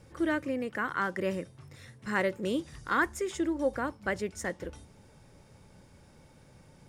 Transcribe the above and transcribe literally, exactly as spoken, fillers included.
खुराक लेने का आग्रह। भारत में आज से शुरू होगा बजट सत्र।